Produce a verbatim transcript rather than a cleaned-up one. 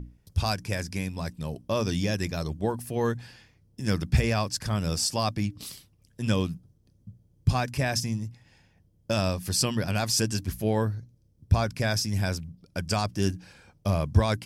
podcast game like no other. Yeah, they got to work for it. You know, the payouts kind of sloppy. You know, podcasting, uh, for some reason, and I've said this before, podcasting has adopted uh, broad,